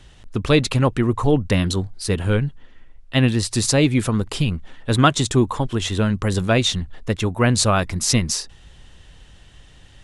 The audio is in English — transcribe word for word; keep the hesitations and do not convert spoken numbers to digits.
"The pledge cannot be recalled, damsel," said Herne, "and it is to save you from the king, as much as to accomplish his own preservation, that your grandsire consents."